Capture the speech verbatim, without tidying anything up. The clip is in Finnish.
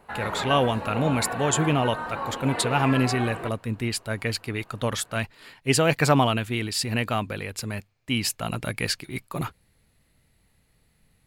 kierroksen lauantaina. Mun mielestä voisi hyvin aloittaa, koska nyt se vähän meni silleen, että pelattiin tiistai, keskiviikko, torstai. Ei se ole ehkä samanlainen fiilis siihen ekaan peliin, että sä menet tiistaina tai keskiviikkona.